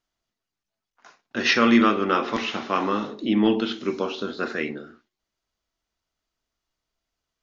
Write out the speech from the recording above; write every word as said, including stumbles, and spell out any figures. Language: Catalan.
Això li va donar força fama i moltes propostes de feina.